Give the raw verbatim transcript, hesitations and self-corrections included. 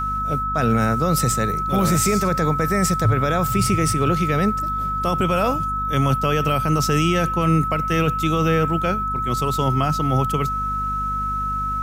Palma. Don César, ¿cómo bueno, se siente para esta competencia? ¿Está preparado física y psicológicamente? Estamos preparados. Hemos estado ya trabajando hace días con parte de los chicos de Ruca, porque nosotros somos más, somos ocho personas.